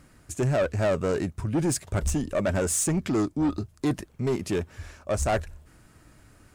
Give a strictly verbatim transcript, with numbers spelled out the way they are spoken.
Hvis det her havde været et politisk parti, og man havde singlet ud et medie og sagt,